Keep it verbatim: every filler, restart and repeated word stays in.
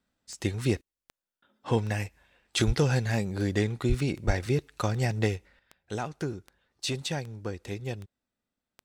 tiếng Việt. Hôm nay, chúng tôi hân hạnh gửi đến quý vị bài viết có nhan đề Lão Tử, chiến tranh bởi thế nhân.